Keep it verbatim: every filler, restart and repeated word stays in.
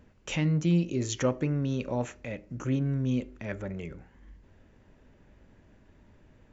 Candy IS dropping Me off At Greenmead Avenue